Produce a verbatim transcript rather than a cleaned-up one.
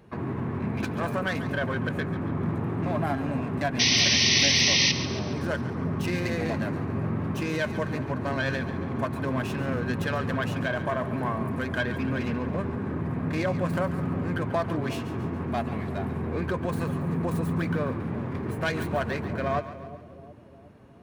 Asta n-ai treabă, e perfect. Nu, na, nu, chiar nu exact. Ce, ce e foarte important la ele față de o mașină, de celelalte mașini care apar acum, care vin noi din urmă, că ei au păstrat încă patru uși. Patru uși, da. Încă poți să, poți să spui că stai în spate, că la